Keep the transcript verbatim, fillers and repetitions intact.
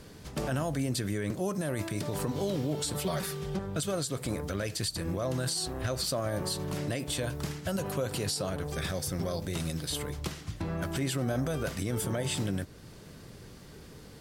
And I'll be interviewing ordinary people from all walks of life, as well as looking at the latest in wellness, health science, nature, and the quirkier side of the health and well-being industry. Now, please remember that the information and